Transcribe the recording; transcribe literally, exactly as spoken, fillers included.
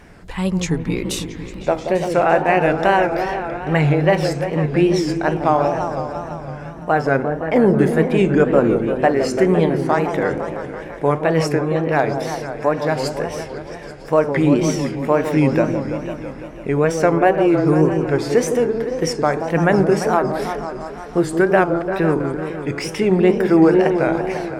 Paying tribute. Doctor Su'adat Al-Khalq, may he rest in peace and power, was an indefatigable Palestinian fighter for Palestinian rights, for justice, for peace, for freedom. He was somebody who persisted despite tremendous odds, who stood up to extremely cruel attacks.